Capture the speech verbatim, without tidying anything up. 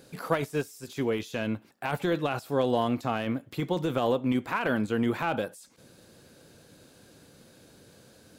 crisis situation, after it lasts for a long time, people develop new patterns or new habits.